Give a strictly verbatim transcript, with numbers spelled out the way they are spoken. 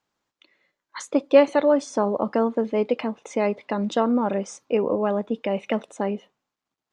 Astudiaeth arloesol o gelfyddyd y Celtiaid gan John Morris yw y weledigaeth Geltaidd.